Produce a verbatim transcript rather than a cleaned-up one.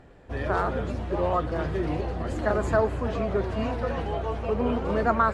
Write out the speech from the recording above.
Tá, de droga. Esse cara saiu fugido aqui, todo mundo comendo a massa.